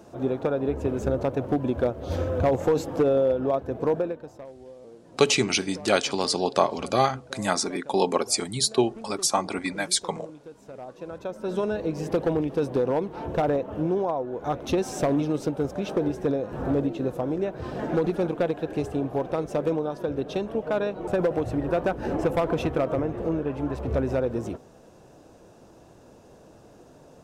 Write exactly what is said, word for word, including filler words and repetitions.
Directoarea Direcției de Sănătate Publică că au fost luate probele, că s-au То, чим же віддячила Золота Орда князеві колабораціоністу Олександру Невському. În această zonă există comunități de romi care nu au acces sau nici nu sunt înscriși pe listele medicii de familie, motiv pentru care cred că este important să avem un astfel de centru care să aibă posibilitatea să facă și tratament în regim de spitalizare de zi.